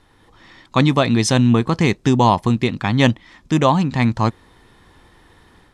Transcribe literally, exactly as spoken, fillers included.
Có như vậy người dân mới có thể từ bỏ phương tiện cá nhân, từ đó hình thành thói